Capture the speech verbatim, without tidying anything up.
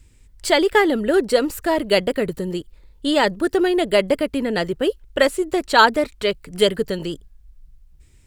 చలికాలంలో జంస్కార్ గడ్డకడుతుంది, ఈ అద్భుతమైన గడ్డకట్టిన నదిపై ప్రసిద్ధ చాదర్ ట్రెక్ జరుగుతుంది.